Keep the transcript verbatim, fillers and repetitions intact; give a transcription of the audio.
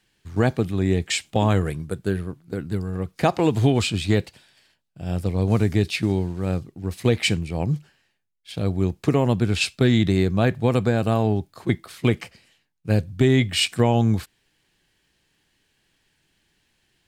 rapidly expiring, but there, there, there are a couple of horses yet uh, that I want to get your uh, reflections on. So we'll put on a bit of speed here, mate. What about old Quick Flick, that big, strong...